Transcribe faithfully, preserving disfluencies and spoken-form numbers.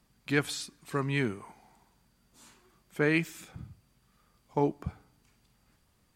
gifts from you: faith, hope,